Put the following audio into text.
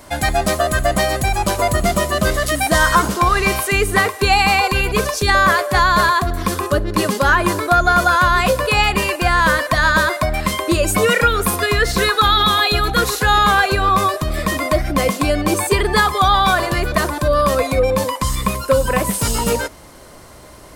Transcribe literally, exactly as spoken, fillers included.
За улицей запели девчата, подпевают балалайки ребята, песню русскую живою душою, вдохновенный, сердобольный такою. Кто в России